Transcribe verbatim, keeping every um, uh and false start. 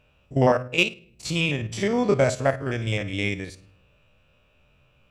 who are eighteen and two, the best record in the N B A this